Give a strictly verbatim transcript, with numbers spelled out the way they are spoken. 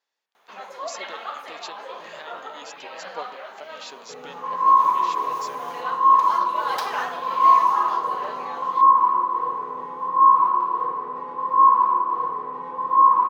You said that inflation behind is to support the financial spin of a commercial concern.